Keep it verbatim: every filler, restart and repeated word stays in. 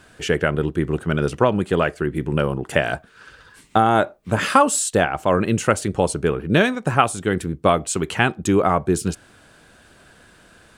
Shakedown Little people who come in and there's a problem we kill like three people, no one will care. Uh, the house staff are an interesting possibility. Knowing that the house is going to be bugged so we can't do our business